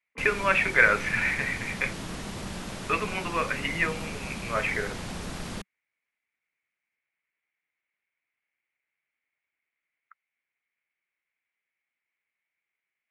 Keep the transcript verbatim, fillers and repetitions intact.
Que eu não acho graça. Todo mundo ri e eu não, não acho graça.